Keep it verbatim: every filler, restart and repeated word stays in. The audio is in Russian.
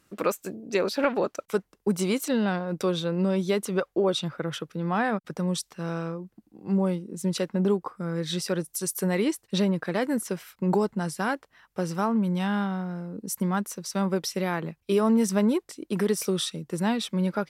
просто делаешь работу. Вот удивительно тоже, но я тебя очень хорошо понимаю, потому что мой замечательный друг, режиссер и сценарист Женя Колядинцев год назад позвал меня сниматься в своем веб-сериале. И он мне звонит и говорит: слушай, ты знаешь, мы никак